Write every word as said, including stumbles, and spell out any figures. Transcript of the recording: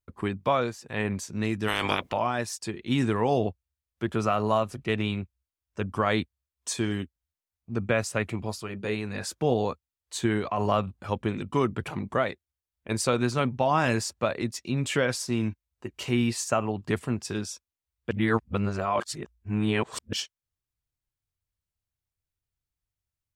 with both, and neither am I biased to either or, because I love getting the great to the best they can possibly be in their sport to I love helping the good become great. And so there's no bias, but it's interesting the key subtle differences. But here, when there's out,